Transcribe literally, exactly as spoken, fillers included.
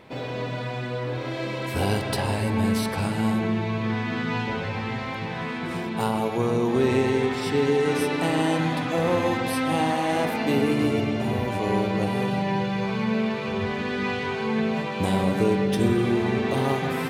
The time has come, our wishes and hopes have been overrun. Now the two of